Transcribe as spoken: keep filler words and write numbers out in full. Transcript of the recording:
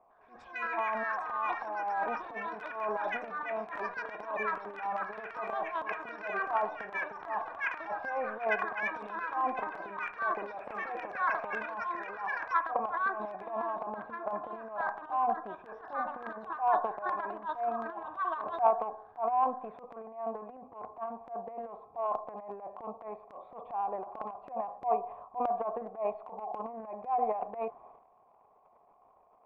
la dirigenza i giocatori della direzione sportiva di calcio della città Chiese durante l'incontro che illustrato il progetto che ha fatto rinascere la formazione Granata Monsignor Antonino Razzanti, si è complimentato per l'impegno portato avanti sottolineando l'importanza dello sport nel contesto sociale. La formazione ha poi omaggiato il vescovo con un gagliardetto